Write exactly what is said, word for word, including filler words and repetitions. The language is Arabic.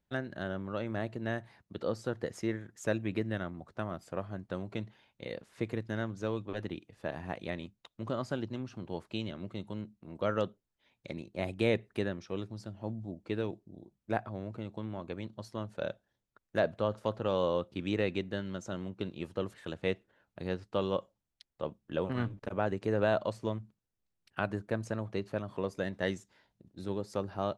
فعلا انا من رايي معاك انها بتاثر تاثير سلبي جدا على المجتمع الصراحه. انت ممكن آه، فكره ان انا متزوج بدري ف يعني ممكن اصلا الاتنين مش متوافقين، يعني ممكن يكون مجرد يعني اعجاب كده، مش هقول لك مثلا حب وكده و... و- لا هو ممكن يكون معجبين اصلا. ف لا بتقعد فتره كبيره جدا، مثلا ممكن يفضلوا في خلافات بعد كده تتطلق. طب لو مم. انت بعد كده بقى اصلا عدت كام سنة وابتديت فعلا خلاص لا انت عايز الزوجة الصالحة،